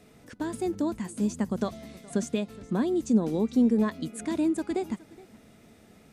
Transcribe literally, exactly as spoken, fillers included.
ひゃくパーセント を達成したこと、そして毎日のウォーキングがいつか連続で達成